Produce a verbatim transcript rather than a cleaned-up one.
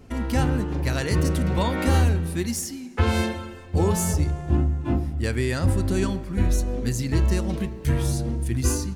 Car elle était toute bancale, Félicie aussi. Il y avait un fauteuil en plus, mais il était rempli de puces, Félicie.